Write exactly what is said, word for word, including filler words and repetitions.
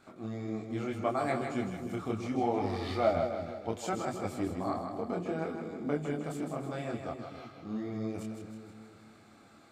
Jeżeli w badaniach będzie wychodziło, że potrzebna jest ta firma, to będzie, będzie ta firma wynajęta.